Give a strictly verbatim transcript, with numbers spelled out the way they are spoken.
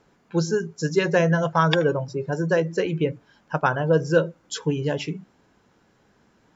不是直接在那个发热的东西，它是在这一边，它把那个热吹下去。